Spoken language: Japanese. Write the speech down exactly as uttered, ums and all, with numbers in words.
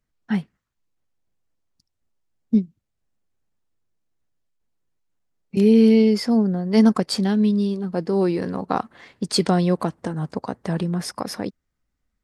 はい。うん。ええ、そうなんで、なんかちなみになんかどういうのが一番良かったなとかってありますか、最